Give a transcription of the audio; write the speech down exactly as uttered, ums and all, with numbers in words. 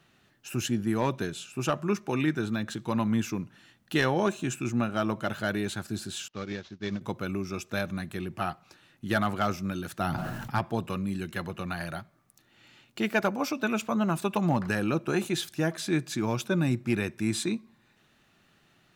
στους ιδιώτες, στους απλούς πολίτες να εξοικονομήσουν και όχι στους μεγαλοκαρχαρίες αυτής της ιστορίας, είτε είναι Κοπελούζο, Στέρνα κλπ, για να βγάζουν λεφτά από τον ήλιο και από τον αέρα. Και κατά πόσο τέλος πάντων αυτό το μοντέλο το έχεις φτιάξει έτσι ώστε να υπηρετήσει